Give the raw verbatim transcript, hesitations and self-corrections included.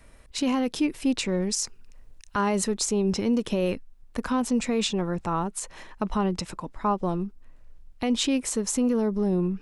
She had acute features, eyes which seemed to indicate the concentration of her thoughts upon a difficult problem, and cheeks of singular bloom,